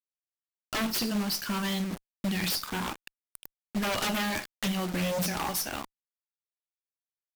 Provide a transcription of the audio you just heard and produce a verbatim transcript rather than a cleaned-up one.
oats are the most common nurse crop, though other annual grains are also